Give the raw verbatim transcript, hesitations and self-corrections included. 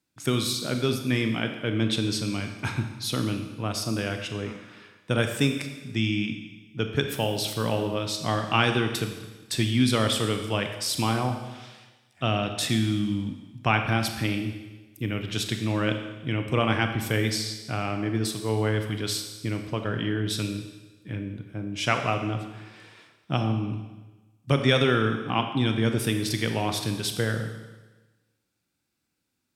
those uh, those name I, I mentioned this in my sermon last Sunday actually, that I think the the pitfalls for all of us are either to to use our sort of like smile uh, to bypass pain, you know, to just ignore it, you know, put on a happy face. Uh, maybe this will go away if we just, you know, plug our ears and and and shout loud enough. Um, but the other, you know, the other thing is to get lost in despair.